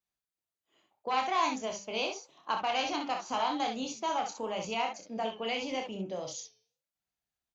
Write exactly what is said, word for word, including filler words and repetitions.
Quatre anys després, apareix encapçalant la llista dels col·legiats del Col·legi de Pintors.